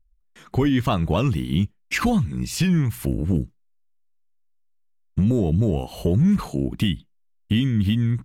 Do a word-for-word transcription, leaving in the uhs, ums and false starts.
规范管理，创新服务。漠漠红土地，殷殷